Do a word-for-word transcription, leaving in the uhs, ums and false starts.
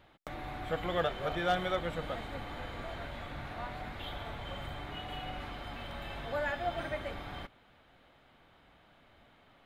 షర్ట్లు కూడా ప్రతి దాని మీద ఒక షర్ట్.